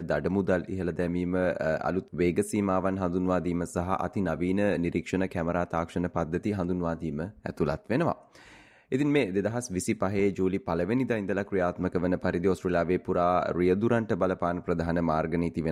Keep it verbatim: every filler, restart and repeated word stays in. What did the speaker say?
දඩමුදල් ඉහළ දැමීම, අලුත් වේග සීමාවන් හඳුන්වා දීම සහ අති නවීන නිරීක්ෂණ කැමරා තාක්ෂණ පද්ධති හඳුන්වා දීම ඇතුළත් වෙනවා. ඉතින් මේ දෙදහස් විසිපහේ ජූලි පළවෙනිදා ඉඳලා ක්‍රියාත්මක වන පරිදි ඕස්ට්‍රේලියාවේ පුරා රියදුරන්ට බලපාන ප්‍රධාන මාර්ග නීති